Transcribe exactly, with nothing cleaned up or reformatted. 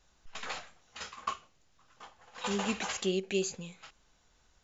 египетские песни